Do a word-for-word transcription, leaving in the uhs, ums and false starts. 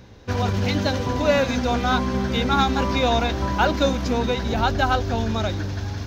warbixintan ku eegi doonaa qiimaha markii hore halka uu joogay iyo hadda halka uu marayo